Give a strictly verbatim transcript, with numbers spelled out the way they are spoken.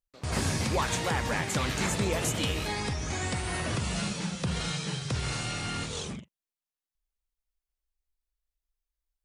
Watch Lab Rats on Disney X D.